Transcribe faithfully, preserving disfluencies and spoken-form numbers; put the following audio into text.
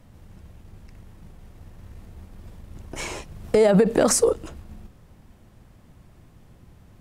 Et il n'y avait personne.